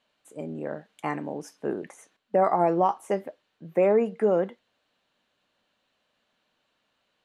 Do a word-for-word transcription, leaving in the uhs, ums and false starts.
in your animal's foods. There are lots of very good